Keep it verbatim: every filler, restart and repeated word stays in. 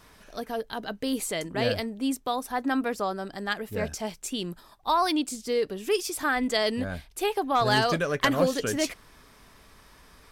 like a, a basin, right? Yeah. And these balls had numbers on them, and that referred yeah. to a team. All he needed to do was reach his hand in, yeah. take a ball and out, like and hold ostrich. it to the...